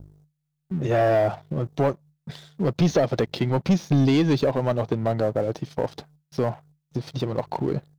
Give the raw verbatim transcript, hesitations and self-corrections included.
Ja, ja. Und One Piece ist einfach der King. One Piece lese ich auch immer noch den Manga relativ oft. So, den finde ich immer noch cool.